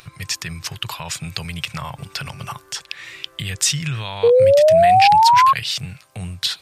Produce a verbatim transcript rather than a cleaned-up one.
mit dem Fotografen Dominique Nah unternommen hat. Ihr Ziel war, mit den Menschen zu sprechen und